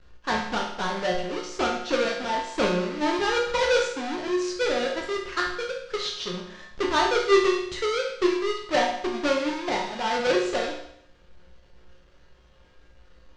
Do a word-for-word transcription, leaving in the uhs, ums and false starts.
I found thy letter, sanctuary of my soul, and I promise thee and swear as a Catholic Christian that I will give thee two fingers' breadth the very man I will say.